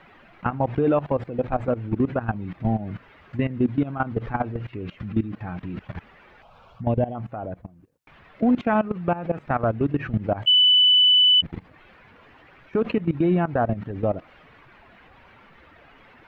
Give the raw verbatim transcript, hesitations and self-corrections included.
اما بلافاصله پس از ورود به همیلتون زندگی من به طرز چشمگیری تغییر کرد. مادرم سرطان گرفت. اون چند روز بعد از تولد شانزده شوک دیگه ای هم در انتظارم.